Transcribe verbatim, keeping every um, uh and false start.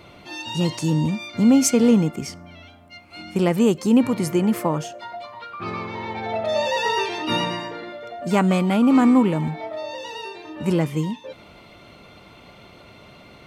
Για εκείνη είμαι η σελήνη της, δηλαδή εκείνη που της δίνει φως. Για μένα είναι η μανούλα μου, δηλαδή